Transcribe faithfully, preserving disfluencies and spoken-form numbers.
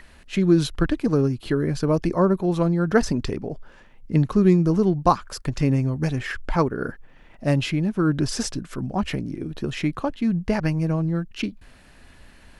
She was particularly curious about the articles on your dressing table, including the little box containing a reddish powder, and she never desisted from watching you till she caught you dabbing it on your cheek.